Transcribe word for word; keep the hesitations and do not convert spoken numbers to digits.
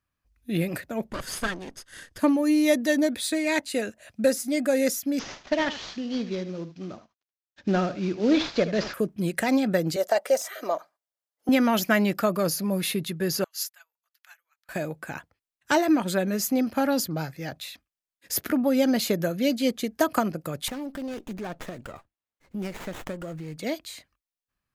Jęknął powstaniec. To mój jedyny przyjaciel. Bez niego jest mi straszliwie nudno. No i ujście bez hutnika nie będzie takie samo. Nie można nikogo zmusić, by został, odparła Pchełka. Ale możemy z nim porozmawiać. Spróbujemy się dowiedzieć, dokąd go ciągnie i dlaczego. Nie chcesz tego wiedzieć?